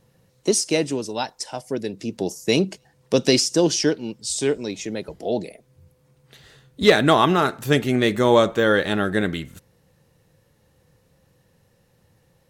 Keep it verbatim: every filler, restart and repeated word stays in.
this schedule is a lot tougher than people think, but they still certain, certainly should make a bowl game. Yeah, no, I'm not thinking they go out there and are going to be